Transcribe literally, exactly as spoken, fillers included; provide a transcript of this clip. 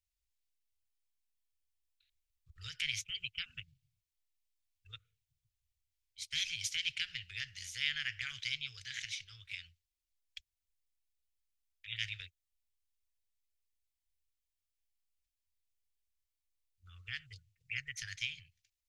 الواد كان يستاهل يكمل. الواد يستاهل يستاهل يكمل بجد. ازاي انا ارجعه تاني وادخل شناوي مكانه؟ حاجه غريبه جدا. ما هو جدد، جدد سنتين.